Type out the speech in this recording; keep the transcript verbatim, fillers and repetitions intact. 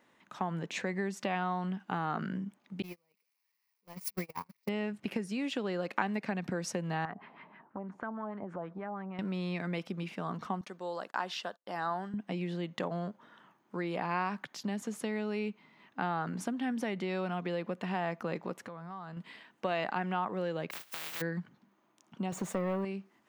calm the triggers down, um, be like less reactive, because usually like I'm the kind of person that when someone is like yelling at me or making me feel uncomfortable, like I shut down. I usually don't react necessarily. Um, sometimes I do, and I'll be like, what the heck? Like, what's going on? But I'm not really like necessarily.